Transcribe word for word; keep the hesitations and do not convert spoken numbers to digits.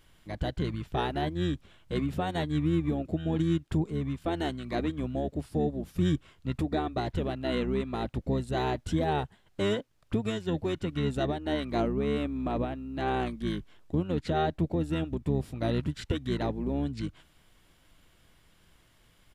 nga tate ebifaananyi ebifaananyi biibyo nkumuliitu ebifaananyi nga binyuma okufa obufi ne tugamba ate bannaye Rwema atukoze atya e tugenze okwetegereza bannaye nga Rwema bannange ku luno kyatukoze mbutuufu nga tetukitegeera bulungi